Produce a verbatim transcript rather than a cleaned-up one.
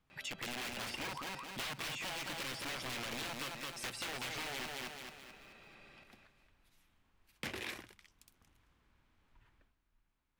К чемпионату слуха я прощу некоторые сложные моменты со всем уважением.